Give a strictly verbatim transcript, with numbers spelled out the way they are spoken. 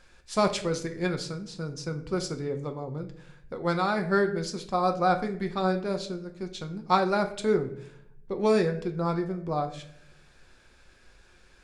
Such was the innocence and simplicity of the moment that when I heard Missus Todd laughing behind us in the kitchen, I laughed too, but William did not even blush.